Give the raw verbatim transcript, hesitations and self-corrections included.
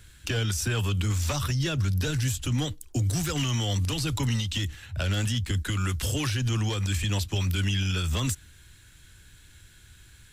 qu'elles servent de variable d'ajustement au gouvernement. Dans un communiqué, elle indique que le projet de loi de finances pour deux mille vingt